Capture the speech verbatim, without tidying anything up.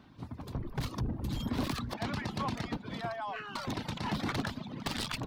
Enemy dropping into the A R.